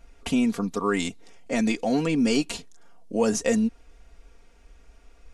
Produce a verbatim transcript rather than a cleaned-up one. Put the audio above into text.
from three, and the only make was in